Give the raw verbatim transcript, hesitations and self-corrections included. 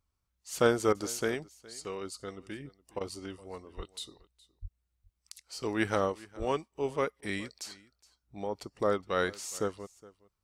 Signs are the same, so it's going to be positive one over two. So we have one over eight multiplied by seven